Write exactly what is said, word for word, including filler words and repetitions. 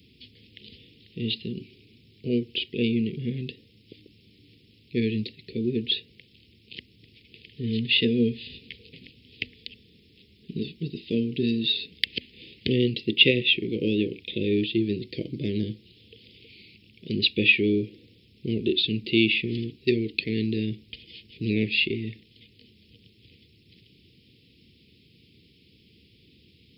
There's the old display unit behind. Goes into the cupboards. And on the shelf. With the folders. And into the chest we've got all the old clothes, even the cotton banner. And the special Mark Dixon t-shirt, the old calendar from last year.